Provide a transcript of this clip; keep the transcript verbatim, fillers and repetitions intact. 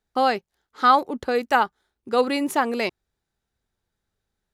हय, हांव उठयतां, गौरीन सांगलें.